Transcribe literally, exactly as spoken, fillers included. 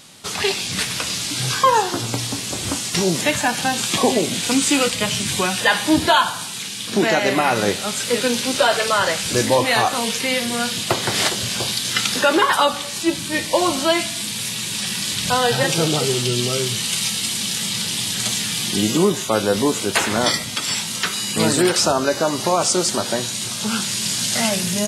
Fait que ça fasse oh. Comme si votre cache de quoi. La puta. Puta ben, de madre. C'est une puta de madre. Mais bon, mais à compter, moi. Comment as-tu pu oser enlever? Il est doux de faire de la bouffe, le petit man. Mes yeux ressemblaient comme pas à ça ce matin. Hey,